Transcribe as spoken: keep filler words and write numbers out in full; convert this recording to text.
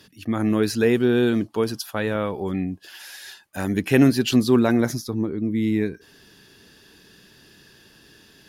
ich mache ein neues Label mit Boys It's Fire und ähm, wir kennen uns jetzt schon so lange, lass uns doch mal irgendwie